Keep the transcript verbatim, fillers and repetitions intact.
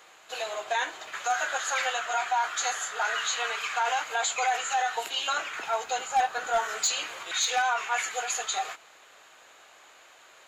european. Toate persoanele vor avea acces la îngrijire medicală, la școlarizarea copiilor, autorizare pentru a munci și la asigurări sociale.